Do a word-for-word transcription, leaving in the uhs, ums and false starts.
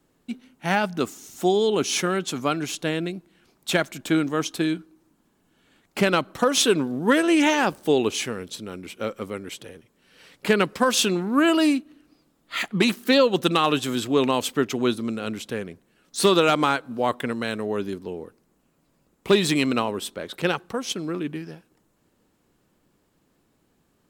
have the full assurance of understanding? Chapter two and verse two. Can a person really have full assurance of understanding? Can a person really be filled with the knowledge of his will and all spiritual wisdom and understanding, so that I might walk in a manner worthy of the Lord, pleasing him in all respects? Can a person really do that?